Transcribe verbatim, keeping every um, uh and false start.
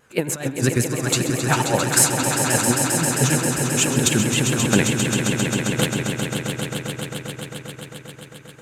Insight Music is Alcoholics. Distribution company.